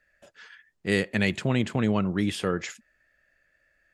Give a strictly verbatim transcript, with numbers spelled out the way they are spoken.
in a twenty twenty-one research